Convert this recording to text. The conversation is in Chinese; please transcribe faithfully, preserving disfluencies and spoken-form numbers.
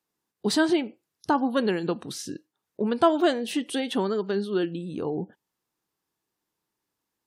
我相信大部分的人都不是。我们大部分人去追求那个分数的理由